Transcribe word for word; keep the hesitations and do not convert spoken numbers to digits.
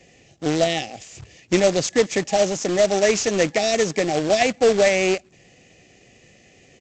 laugh. You know, the scripture tells us in Revelation that God is going to wipe away